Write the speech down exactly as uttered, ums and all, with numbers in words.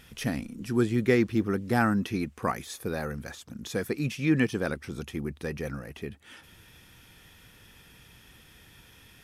change was you gave people a guaranteed price for their investment. So for each unit of electricity which they generated,